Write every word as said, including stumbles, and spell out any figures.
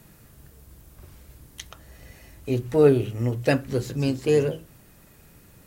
E depois, no tempo da sementeira,